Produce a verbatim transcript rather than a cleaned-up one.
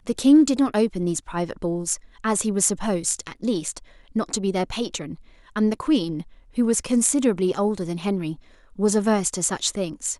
The king did not open these private balls, as he was supposed, at least, not to be their patron, and the queen, who was considerably older than Henry, was averse to such things.